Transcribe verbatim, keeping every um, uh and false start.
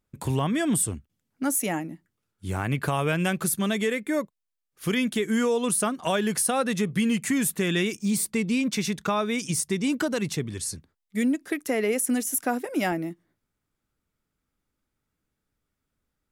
Kullanmıyor musun? Nasıl yani? Yani kahvenden kısmına gerek yok. Frink'e üye olursan aylık sadece bin iki yüz T L'ye istediğin çeşit kahveyi istediğin kadar içebilirsin. Günlük kırk T L'ye sınırsız kahve mi yani?